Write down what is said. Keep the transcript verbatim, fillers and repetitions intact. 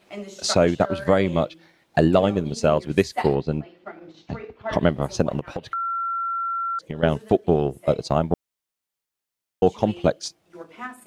So that was very much aligning themselves with this cause. And I can't remember if I said it on the podcast around football at the time, but more complex